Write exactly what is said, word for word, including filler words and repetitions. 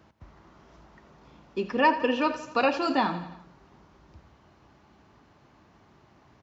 игра прыжок с парашютом